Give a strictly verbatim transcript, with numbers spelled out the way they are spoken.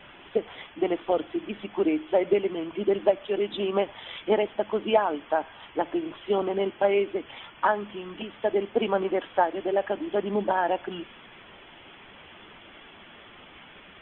delle forze di sicurezza ed elementi del vecchio regime, e resta così alta la tensione nel paese anche in vista del primo anniversario della caduta di Mubarak.